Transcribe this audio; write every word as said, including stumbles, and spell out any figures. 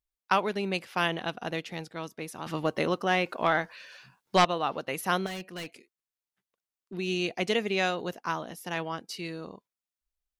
outwardly make fun of other trans girls based off of what they look like or blah, blah, blah, what they sound like. Like we, I did a video with Alice that I want to